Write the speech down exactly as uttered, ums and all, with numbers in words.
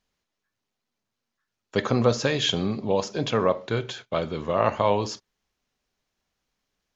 The conversation was interrupted by the warehouse